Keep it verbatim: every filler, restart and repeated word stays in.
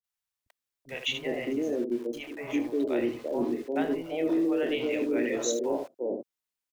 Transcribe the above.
Gacinya yagize ati “Ikipe ije gutwara igikombe kandi niyo ihora ari intego ya Rayon Sports